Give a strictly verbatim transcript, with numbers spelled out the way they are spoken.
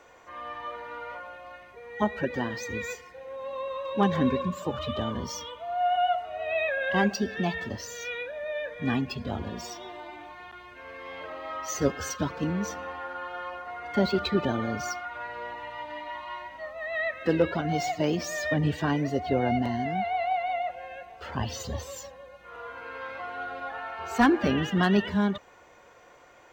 Opera glasses, one hundred forty dollars. Antique necklace, ninety dollars. Silk stockings, thirty-two dollars. The look on his face when he finds that you're a man, priceless. Some things money can't